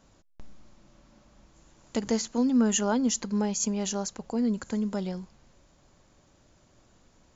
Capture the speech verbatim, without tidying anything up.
тогда исполни мое желание чтобы моя семья жила спокойно никто не болел